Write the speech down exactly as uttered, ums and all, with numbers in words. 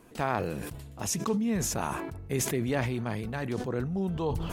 tal. Así comienza este viaje imaginario por el mundo